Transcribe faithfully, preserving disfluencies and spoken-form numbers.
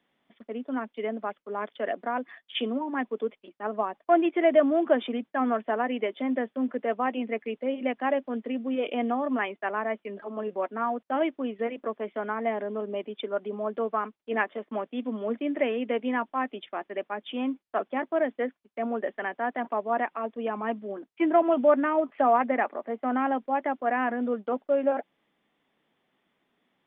a suferit un accident vascular cerebral și nu a mai putut fi salvat. Condițiile de muncă și lipsa unor salarii decente sunt câteva dintre criteriile care contribuie enorm la instalarea sindromului burnout sau epuizării profesionale în rândul medicilor din Moldova. Din acest motiv, mulți dintre ei devin apatici față de pacienți sau chiar părăsesc sistemul de sănătate în favoarea altuia mai bun. Sindromul burnout sau arderea profesională poate apărea în rândul doctorilor,